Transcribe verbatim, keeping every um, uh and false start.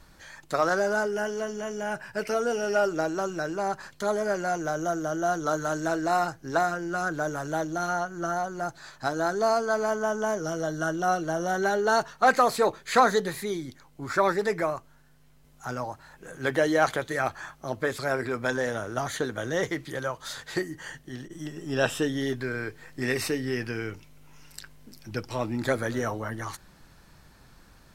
Tra la la la la la la la, tra la la la la la la la, tra la la la la la la la la la la la, la la la la la la la la, la la la la la la la la la la la la la la. Attention, changer de fille ou changer de gars. Alors, le gaillard qui était empêtré avec le balai, là, lâchait le balai, et puis alors, il, il, il essayait de, il essayait de, de prendre une cavalière ou un garçon.